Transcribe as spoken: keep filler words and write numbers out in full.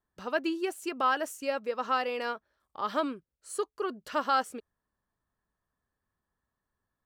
भवदीयस्य बालस्य व्यवहारेण अहं सुक्रुद्धः अस्मि।